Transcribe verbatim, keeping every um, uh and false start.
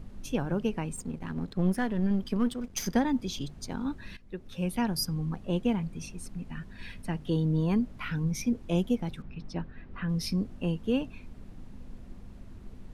뜻이 여러 개가 있습니다. 뭐 동사로는 기본적으로 주다란 뜻이 있죠. 그리고 개사로서 뭐뭐에게란 뜻이 있습니다. 자, 게이니엔 당신에게가 좋겠죠. 당신에게